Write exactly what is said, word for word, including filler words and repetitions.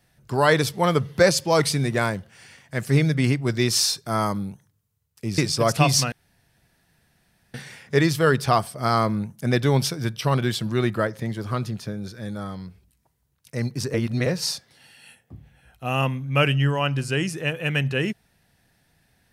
Greatest, one of the best blokes in the game. And for him to be hit with this um, is it's like tough, he's, mate. It is very tough. Um, and they're doing, they're trying to do some really great things with Huntington's and, um, and is it M S? Um, motor neurone disease, M N D.